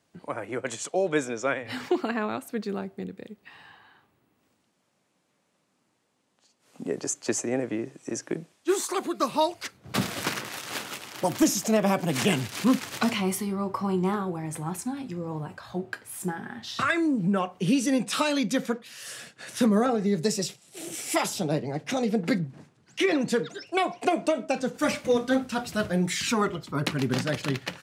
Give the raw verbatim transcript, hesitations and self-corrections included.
Well, you are just all business, aren't you? Well, how else would you like me to be? Yeah, just, just the interview is good. You slept with the Hulk? Well, this is to never happen again. Hmm? Okay, so you're all coy now, whereas last night you were all like Hulk smash. I'm not. He's an entirely different... The morality of this is fascinating. I can't even begin to... No, no, don't. That's a fresh board. Don't touch that. I'm sure it looks very pretty, but it's actually